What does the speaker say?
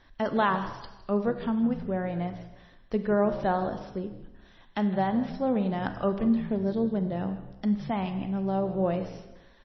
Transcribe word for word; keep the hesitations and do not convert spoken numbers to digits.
At last, overcome with weariness, the girl fell asleep, and then Florina opened her little window and sang in a low voice,